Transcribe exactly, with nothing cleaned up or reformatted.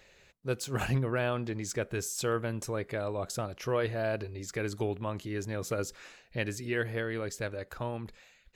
that's running around, and he's got this servant like uh, Lwaxana Troi had, and he's got his gold monkey, as Neil says, and his ear hair, he likes to have that combed.